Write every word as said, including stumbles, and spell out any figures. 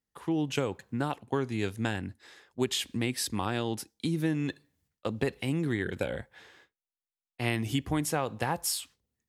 cruel joke, not worthy of men, which makes Mild even a bit angrier there. And he points out that's